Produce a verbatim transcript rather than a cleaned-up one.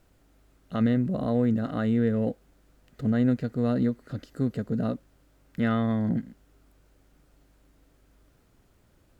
アメンボ青いだあいうえお。隣の客はよく柿食う客だ。にゃーん。